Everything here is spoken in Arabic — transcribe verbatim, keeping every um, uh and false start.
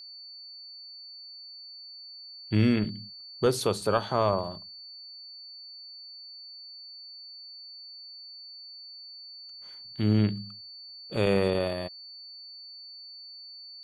امم بس هو الصراحة. امم